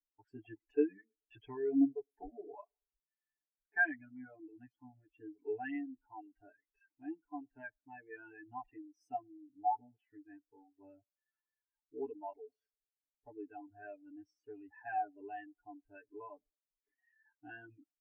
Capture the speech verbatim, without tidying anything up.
Oxygen two, tutorial number four. Okay, I'm going to move on to the next one, which is land contact. Land contact maybe are not in some models, for example, uh, water models probably don't have and necessarily have a land contact log. Um,